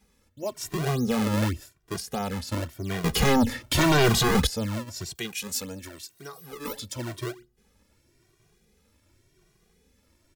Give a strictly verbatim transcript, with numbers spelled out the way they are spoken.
What's the ones underneath the starting side for men? Can can they absorb some suspension, some injuries? No, not to Tommy Turk.